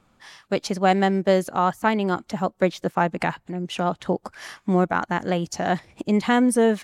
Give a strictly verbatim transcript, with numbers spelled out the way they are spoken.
which is where members are signing up to help bridge the fibre gap. And I'm sure I'll talk more about that later. In terms of